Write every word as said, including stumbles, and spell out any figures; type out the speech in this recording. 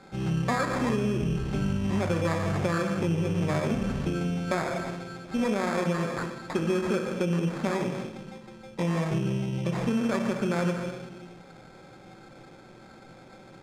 Archie had a rough start in his life, but he and I went to visit the new site, and as soon as I took him out of